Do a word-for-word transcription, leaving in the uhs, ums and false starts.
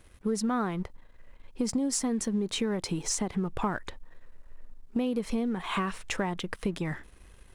It was mind. His new sense of maturity set him apart, made of him a half-tragic figure.